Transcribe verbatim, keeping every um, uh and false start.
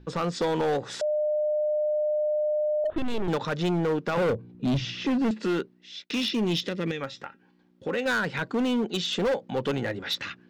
山荘のきゅうにんの歌人の歌を一首ずつ色紙にしたためました。これが百人一首の元になりました。